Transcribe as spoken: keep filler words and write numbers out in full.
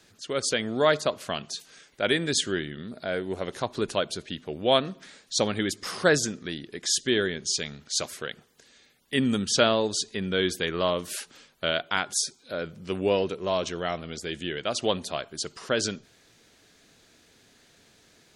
It's worth saying right up front that in this room uh, we'll have a couple of types of people. One, someone who is presently experiencing suffering in themselves, in those they love, uh, at uh, the world at large around them as they view it. That's one type. It's a present